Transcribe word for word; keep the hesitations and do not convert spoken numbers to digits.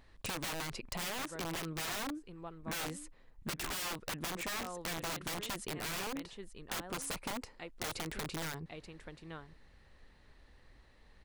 two romantic tales in one volume, in one volume. With The Twelve Adventurers and Their Adventures in Ireland, April second, eighteen twenty-nine.